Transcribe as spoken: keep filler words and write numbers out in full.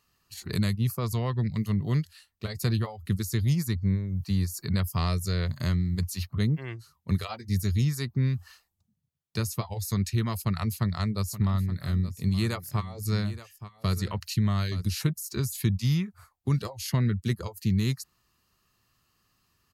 Energieversorgung und, und, und. Gleichzeitig auch gewisse Risiken, die es in der Phase ähm, mit sich bringt. Mhm. Und gerade diese Risiken, das war auch so ein Thema von Anfang an, dass man ähm, an, dass in, man jeder Phase in jeder Phase quasi optimal quasi geschützt ist für die und auch schon mit Blick auf die nächste